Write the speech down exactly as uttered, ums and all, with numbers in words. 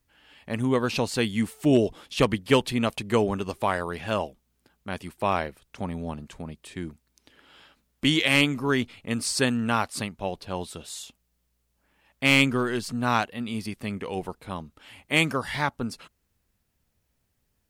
And whoever shall say, you fool, shall be guilty enough to go into the fiery hell. Matthew five, twenty-one and twenty-two. Be angry and sin not, Saint Paul tells us. Anger is not an easy thing to overcome. Anger happens